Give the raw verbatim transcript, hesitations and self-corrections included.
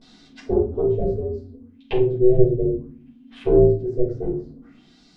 Consciousness and reality shines to success.